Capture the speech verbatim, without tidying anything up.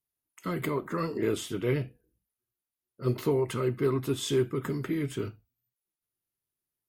I got drunk yesterday and thought I built a supercomputer.